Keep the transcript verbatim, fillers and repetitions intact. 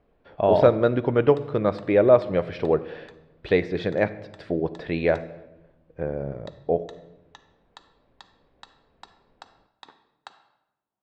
Ja. Och sen, men du kommer dock kunna spela, som jag förstår, PlayStation ett, två, tre eh, och